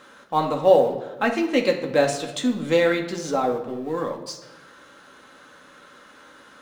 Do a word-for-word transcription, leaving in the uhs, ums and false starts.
On the whole, I think they get the best of two very desirable worlds.